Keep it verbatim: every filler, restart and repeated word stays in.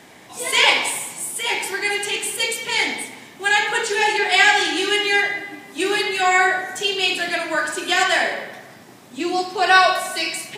Six. Six. We're going to take six pins. When I put you at your alley, you and your, you and your teammates are going to work together. You will put out six pins.